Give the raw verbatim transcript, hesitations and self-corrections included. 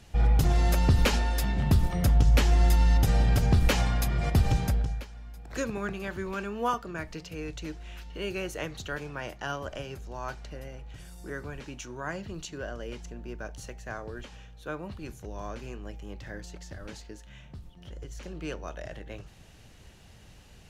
Good morning everyone and welcome back to TaylorTube. Today guys, I'm starting my L A vlog today. We are going to be driving to L A. It's going to be about six hours. So I won't be vlogging like the entire six hours because it's going to be a lot of editing.